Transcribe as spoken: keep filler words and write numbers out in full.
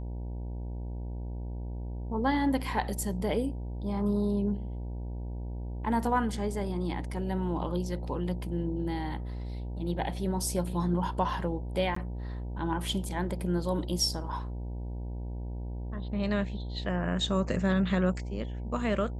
والله عندك حق تصدقي. يعني انا طبعا مش عايزه يعني اتكلم واغيظك واقول لك ان يعني بقى في مصيف وهنروح بحر وبتاع. انا ما اعرفش انتي عندك النظام ايه الصراحه. عشان هنا مفيش آه، شواطئ فعلا حلوة كتير، في بحيرات